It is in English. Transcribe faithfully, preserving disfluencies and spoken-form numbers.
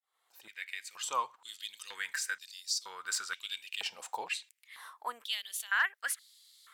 three decades or so, we've been growing steadily. So this is a good indication, of course. उनके अनुसार उस